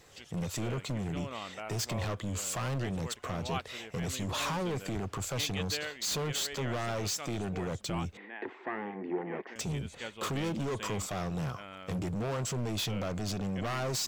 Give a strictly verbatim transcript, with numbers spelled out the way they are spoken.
In the theater community, this can help you find your next project, and if you hire theater professionals, search the Rise Theater Directory to find your next team. Create your profile now and get more information by visiting rise